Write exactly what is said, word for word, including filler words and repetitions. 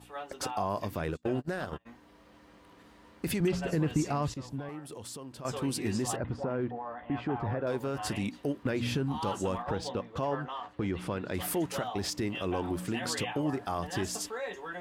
are available now. If you missed any of the artist names or song titles in this episode, be sure to head over to the alt nation dot wordpress dot com, where you'll find a full track listing along with links to all the artists